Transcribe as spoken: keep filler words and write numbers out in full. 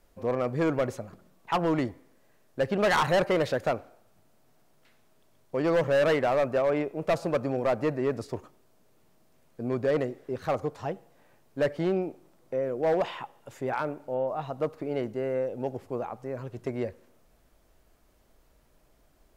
دورنا بهذا البادي سنة حق ولي لكن ما قاعد خير كينا شكتان ويجوا خير يدا هذا ده أنت أصلا بالديمقراطية ده يدستورك المدعين خلص كنت هاي لكن ووح في عن أو أحد ضدك إني ده موقف كذا عطيه هالكتجيان